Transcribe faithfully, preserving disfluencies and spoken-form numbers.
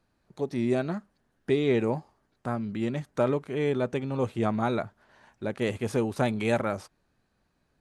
cotidiana, pero también está lo que la tecnología mala, la que es que se usa en guerras.